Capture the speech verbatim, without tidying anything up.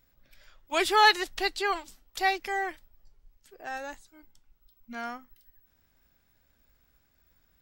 Which one? This picture taker? Uh, that's one? No.